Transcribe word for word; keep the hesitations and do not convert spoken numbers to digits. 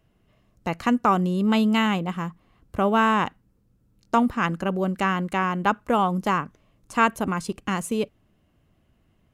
แต่ขั้นตอนนี้ไม่ง่ายนะคะเพราะว่าต้องผ่านกระบวนการการรับรองจากชาติสมาชิกอาเซียน